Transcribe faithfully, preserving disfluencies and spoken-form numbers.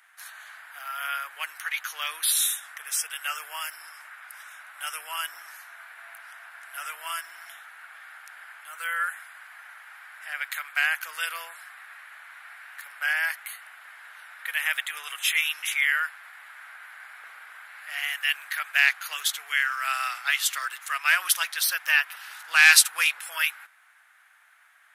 Uh, one pretty close. Gonna sit another one. Another one. Another one. Another. Have it come back a little. Come back. I'm gonna have it do a little change here. And then come back close to where uh, I started from. I always like to set that last waypoint